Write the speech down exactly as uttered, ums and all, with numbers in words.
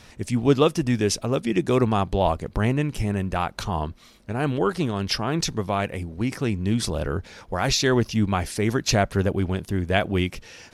If you would love to do this, I'd love you to go to my blog at brandon cannon dot com, and I'm working on trying to provide a weekly newsletter where I share with you my favorite chapter that we went through that week.